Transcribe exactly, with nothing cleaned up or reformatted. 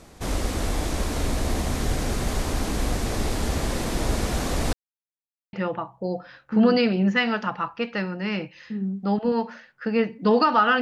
되어봤고 음. 부모님 인생을 다 봤기 때문에 음. 너무 그게 너가 말하는